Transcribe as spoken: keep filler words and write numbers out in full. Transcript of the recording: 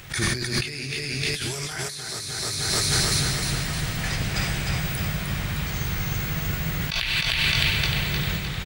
to the key to a maximum.